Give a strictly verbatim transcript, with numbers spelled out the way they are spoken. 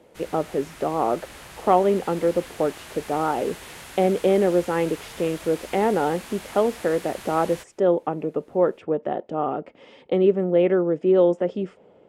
of his dog, crawling under the porch to die. And in a resigned exchange with Anna, he tells her that God is still under the porch with that dog, and even later reveals that he